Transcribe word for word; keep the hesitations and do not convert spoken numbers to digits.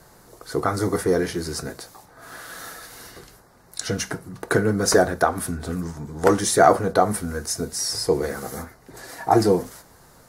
So ganz so gefährlich ist es nicht. Sonst können wir es ja nicht dampfen. Dann wollte ich es ja auch nicht dampfen, wenn es nicht so wäre. Also,